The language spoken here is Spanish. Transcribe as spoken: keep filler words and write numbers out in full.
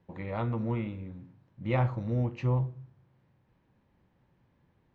porque ando muy, viajo mucho